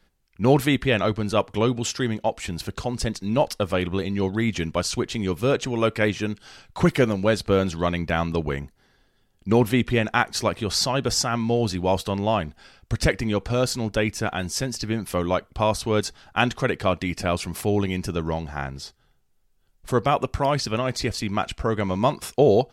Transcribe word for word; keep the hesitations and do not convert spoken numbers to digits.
NordVPN opens up global streaming options for content not available in your region by switching your virtual location quicker than Wes Burns running down the wing. NordVPN acts like your cyber Sam Morsey whilst online, protecting your personal data and sensitive info like passwords and credit card details from falling into the wrong hands. For about the price of an I T F C match programme a month, or